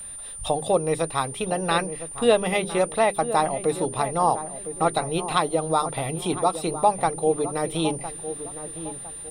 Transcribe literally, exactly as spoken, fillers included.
ของคนในสถานที่นั้นๆเพื่อไม่ให้เชื้อแพร่กระจายออกไปสู่ภายนอกนอกจากนี้ไทยยังวางแผนฉีดวัคซีนป้องกันโควิด สิบเก้า